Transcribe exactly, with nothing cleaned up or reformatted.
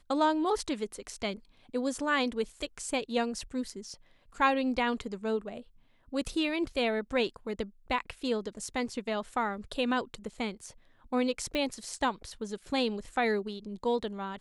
Along most of its extent, it was lined with thick-set young spruces, crowding down to the roadway, with here and there a break where the back field of a Spencervale farm came out to the fence, or an expanse of stumps was aflame with fireweed and goldenrod.